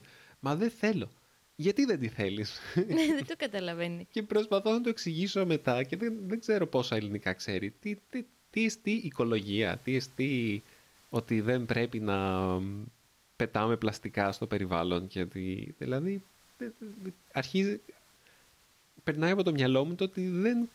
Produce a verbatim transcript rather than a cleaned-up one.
Μα δεν θέλω. Γιατί δεν τη θέλεις? Ναι, δεν το καταλαβαίνει. Και προσπαθώ να το εξηγήσω μετά και δεν, δεν ξέρω πόσα ελληνικά ξέρει. Τι, τι, τι εστί οικολογία, τι εστί ότι δεν πρέπει να πετάμε πλαστικά στο περιβάλλον. Και ότι, δηλαδή, αρχίζει, περνάει από το μυαλό μου το ότι δεν